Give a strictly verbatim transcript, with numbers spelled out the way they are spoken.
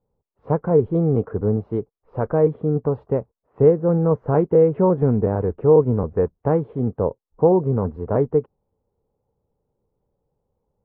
社会品に区分し、社会品として生存の最低標準である教義の絶対品と講義の時代的